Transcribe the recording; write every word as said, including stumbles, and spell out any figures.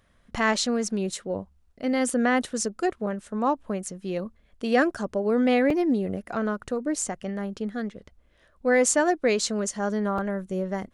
Passion was mutual, and as the match was a good one from all points of view, the young couple were married in Munich on October second, nineteen hundred, where a celebration was held in honor of the event.